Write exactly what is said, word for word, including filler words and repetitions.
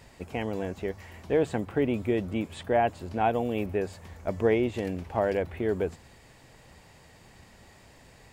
The camera lens here, there are some pretty good deep scratches, not only this abrasion part up here, but